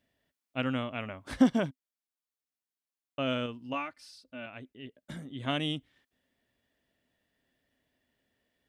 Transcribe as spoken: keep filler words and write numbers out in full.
I don't know. I don't know. uh, Locks, uh, I, I- Ihani.